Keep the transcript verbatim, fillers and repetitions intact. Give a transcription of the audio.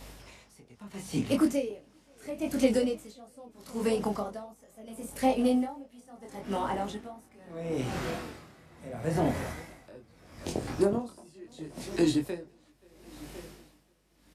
C'était pas facile. Écoutez, traiter toutes les données de ces chansons pour trouver une concordance, ça nécessiterait une énorme puissance de traitement. Alors je pense que... Oui, elle a raison. Euh, non, non, j'ai fait...